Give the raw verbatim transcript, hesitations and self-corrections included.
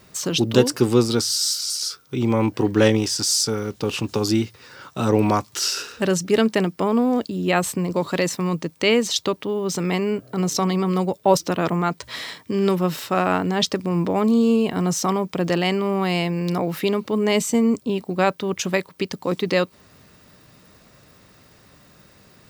Също. От детска възраст имам проблеми с а, точно този аромат. Разбирам те напълно и аз не го харесвам от дете, защото за мен анасона има много остър аромат. Но в а, нашите бомбони анасона определено е много фино поднесен и когато човек опита, който иде от